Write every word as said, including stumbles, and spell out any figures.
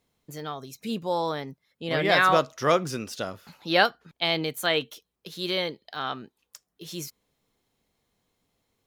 and all these people, and you know, well, yeah, now, it's about drugs and stuff. Yep, and it's like he didn't. Um, he's